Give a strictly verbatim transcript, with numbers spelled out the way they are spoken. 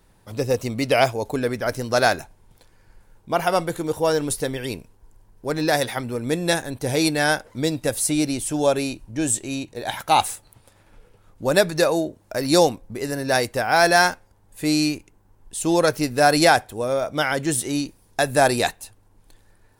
محدثة بدعة وكل بدعة ضلالة. مرحبا بكم إخواني المستمعين، ولله الحمد والمنة. انتهينا من تفسير سور جزء الأحقاف، ونبدأ اليوم بإذن الله تعالى في سورة الذاريات ومع جزء الذاريات.